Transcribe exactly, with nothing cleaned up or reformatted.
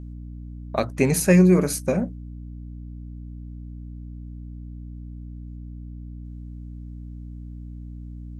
Akdeniz sayılıyor orası da.